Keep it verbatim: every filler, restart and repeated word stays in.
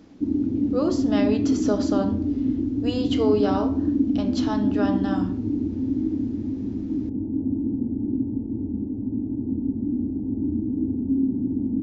Rosemary Tessensohn, Wee Cho Yaw, and Chandran Nair.